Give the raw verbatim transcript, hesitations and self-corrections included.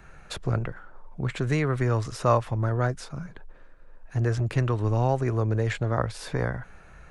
Splendor, which to thee reveals itself on my right side, and is enkindled with all the illumination of our sphere,